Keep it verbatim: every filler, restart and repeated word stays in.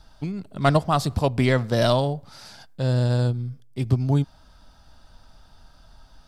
doen. Maar nogmaals, ik probeer wel... Um, ik bemoei